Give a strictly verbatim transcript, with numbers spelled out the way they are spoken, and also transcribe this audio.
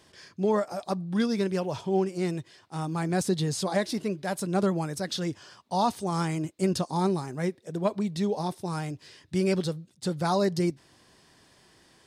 more, uh, I'm really going to be able to hone in uh, my messages. So I actually think that's another one. It's actually offline into online, right? What we do offline, being able to to validate